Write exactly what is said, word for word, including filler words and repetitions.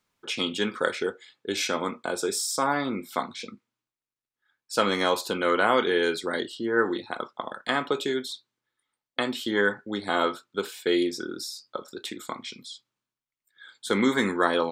change in pressure is shown as a sine function. Something else to note out is right here we have our amplitudes, and here we have the phases of the two functions. So moving right